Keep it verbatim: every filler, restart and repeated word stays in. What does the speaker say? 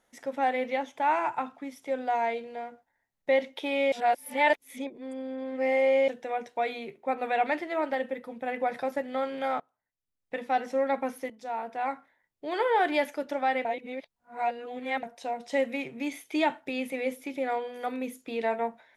preferisco fare in realtà acquisti online perché sì, mm, e certe volte poi quando veramente devo andare per comprare qualcosa e non per fare solo una passeggiata, uno non riesco a trovare all'unia, cioè vi- visti appesi, vestiti non, non mi ispirano.